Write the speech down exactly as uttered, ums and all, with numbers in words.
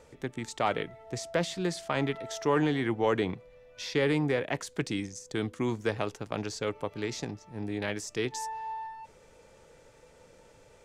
that we've started, the specialists find it extraordinarily rewarding sharing their expertise to improve the health of underserved populations in the United States.